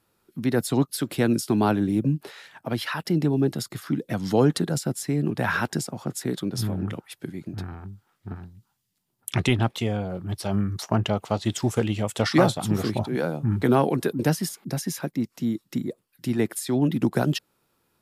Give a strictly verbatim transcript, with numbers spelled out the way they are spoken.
wieder zurückzukehren ins normale Leben. Aber ich hatte in dem Moment das Gefühl, er wollte das erzählen und er hat es auch erzählt und das war Mhm. unglaublich bewegend. Mhm. Mhm. Und den habt ihr mit seinem Freund da quasi zufällig auf der Ja, Straße zufällig, angesprochen. ja, ja, Mhm. genau. Und das ist, das ist halt die, die, die, die Lektion, die du ganz